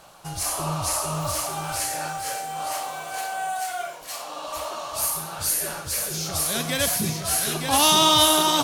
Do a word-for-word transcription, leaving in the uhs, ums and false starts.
Şuraya gelip. Ah!